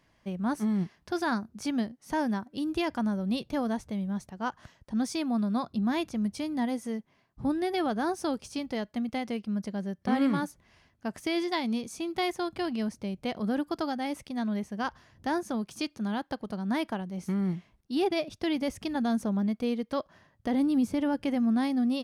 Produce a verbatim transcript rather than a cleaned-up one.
います、うん、登山、ジム、サウナ、インディアカなどに手を出してみましたが、楽しいもののいまいち夢中になれず、本音ではダンスをきちんとやってみたいという気持ちがずっとあります、うん、学生時代に新体操競技をしていて踊ることが大好きなのですが、ダンスをきちっと習ったことがないからです、うん、家で一人で好きなダンスを真似ていると、誰に見せるわけでもないのに